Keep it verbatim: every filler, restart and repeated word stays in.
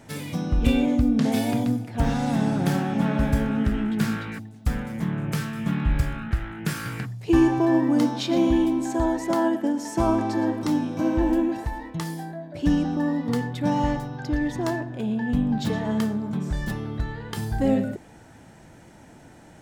in mankind. People with chainsaws are the salt of the earth. People with tractors are angels. They're